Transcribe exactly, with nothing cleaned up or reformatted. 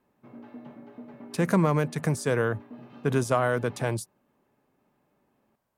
Take a moment to consider the desire that tends